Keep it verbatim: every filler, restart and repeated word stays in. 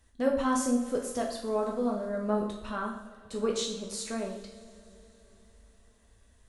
No passing footsteps were audible on the remote path to which she had strayed.